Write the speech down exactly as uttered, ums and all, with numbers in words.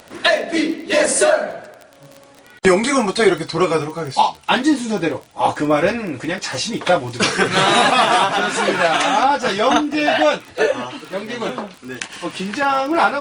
A P yes sir. 영직원부터 이렇게 돌아가도록 하겠습니다. 아, 앉은 순서대로. 아, 그 말은 그냥 자신 있다 모두가. 아, 좋습니다. 자, 영직원. 아, 영직원. 네. 어, 긴장을 안 하고.